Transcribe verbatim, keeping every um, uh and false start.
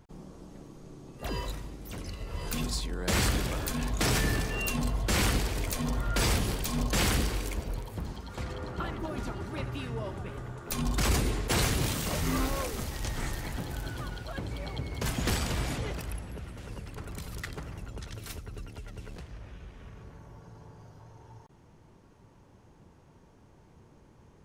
Kiss your ass goodbye. I'm going to rip you open.